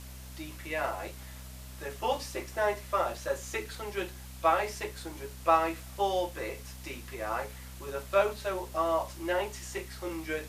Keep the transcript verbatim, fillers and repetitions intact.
D P I, the forty-six ninety-five says six hundred by six hundred by four bit D P I with a PhotoArt ninety-six hundred